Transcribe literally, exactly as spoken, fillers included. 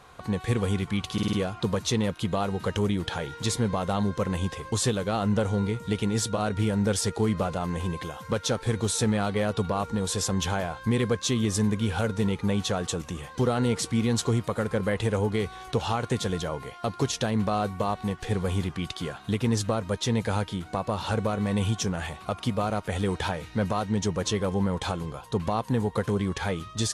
आपने फिर वही रिपीट किया तो बच्चे ने अब की बार वो कटोरी उठाई जिसमें बादाम ऊपर नहीं थे। उसे लगा अंदर होंगे, लेकिन इस बार भी अंदर से कोई बादाम नहीं निकला। बच्चा फिर गुस्से में आ गया तो बाप ने उसे समझाया, मेरे बच्चे, ये जिंदगी हर दिन एक नई चाल चलती है। पुराने एक्सपीरियंस को ही पकड़ कर बैठे रहोगे तो हारते चले जाओगे। अब कुछ टाइम बाद बाप ने फिर वही रिपीट किया, लेकिन इस बार बच्चे ने कहा कि पापा, हर बार मैंने ही चुना है, अब की बार आप पहले उठाए, मैं बाद में जो बचेगा वो मैं उठा लूंगा। तो बाप ने वो कटोरी उठाई जिस